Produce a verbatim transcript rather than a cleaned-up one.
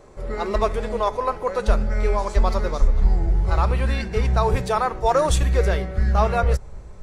আল্লাহ পাক যদি কোনো অকল্যাণ করতে চান কেউ আমাকে বাঁচাতে পারবে না। আর আমি যদি এই তাওহীদ জানার পরেও শিরকে যাই তাহলে আমি